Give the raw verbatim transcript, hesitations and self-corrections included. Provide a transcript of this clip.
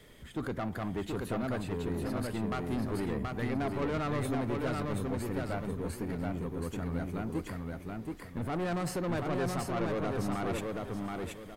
Știu că te-am cam decepționat, s-au schimbat timpurile. De când Napoleon a luat să meditează pentru posteritate pe ostele din mijlocul Oceanului Atlantic, în familia noastră nu mai poate să apară vreodată un mare